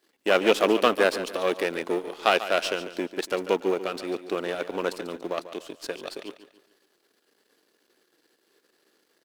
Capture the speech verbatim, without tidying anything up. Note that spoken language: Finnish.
Ja jos halutaan tehdä semmoista oikein niin kuin high fashion-tyyppistä Vogue-kansi-juttua, niin aika monesti ne on kuvattu sitten sellaisilla.